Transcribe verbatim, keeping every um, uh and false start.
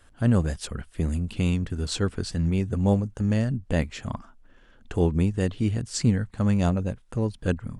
I know that sort of feeling came to the surface in me the moment the man Bagshaw told me that he had seen her coming out of that fellow's bedroom.